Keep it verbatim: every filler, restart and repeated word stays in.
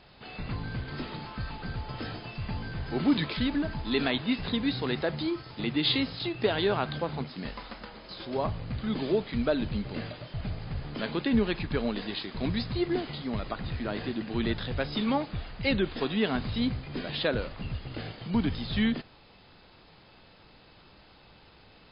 Au bout du crible, l'émail distribue sur les tapis les déchets supérieurs à trois centimètres, soit plus gros qu'une balle de ping-pong. D'un côté, nous récupérons les déchets combustibles, qui ont la particularité de brûler très facilement et de produire ainsi de la chaleur. Bout de tissu,